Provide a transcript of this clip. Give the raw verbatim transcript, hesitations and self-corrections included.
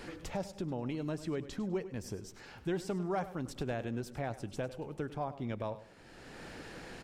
testimony unless you had two witnesses. There's some reference to that in this passage. That's what they're talking about.